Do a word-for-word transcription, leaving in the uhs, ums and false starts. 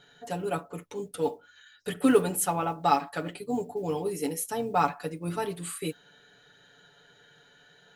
Allora a quel punto per quello pensavo alla barca, perché comunque uno così se ne sta in barca, ti puoi fare i tuffe